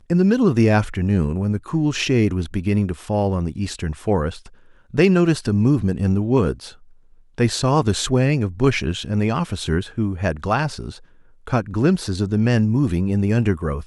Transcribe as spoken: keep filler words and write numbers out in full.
In the middle of the afternoon, when the cool shade was beginning to fall on the eastern forest, they noticed a movement in the woods. They saw the swaying of bushes, and the officers, who had glasses, caught glimpses of the men moving in the undergrowth.